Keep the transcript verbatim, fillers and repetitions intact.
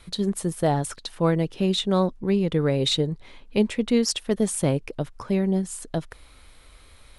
indulgence is asked for an occasional reiteration, introduced for the sake of clearness of